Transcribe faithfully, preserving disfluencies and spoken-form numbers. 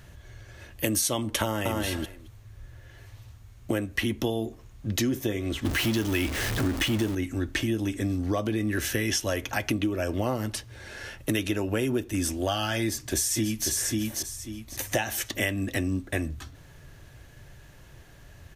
And sometimes when people do things repeatedly and repeatedly and repeatedly and rub it in your face like I can do what I want, and they get away with these lies, deceits, deceits, theft, and and and